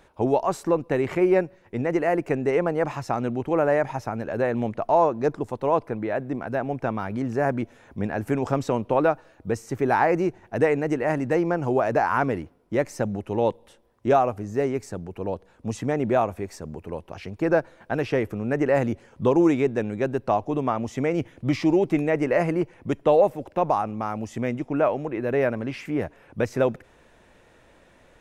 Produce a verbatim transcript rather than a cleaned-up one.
هو اصلا تاريخيا النادي الاهلي كان دائما يبحث عن البطوله لا يبحث عن الاداء الممتع. اه جات له فترات كان بيقدم اداء ممتع مع جيل ذهبي من ألفين وخمسة وانت طالع، بس في العادي اداء النادي الاهلي دايما هو اداء عملي، يكسب بطولات، يعرف ازاي يكسب بطولات. موسيماني بيعرف يكسب بطولات، عشان كده انا شايف انه النادي الاهلي ضروري جدا انه يجدد تعاقده مع موسيماني بشروط النادي الاهلي، بالتوافق طبعا مع موسيماني. دي كلها امور اداريه انا ماليش فيها، بس لو